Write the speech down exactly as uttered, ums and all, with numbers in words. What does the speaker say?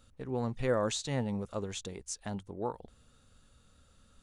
It will impair our standing with other states and the world.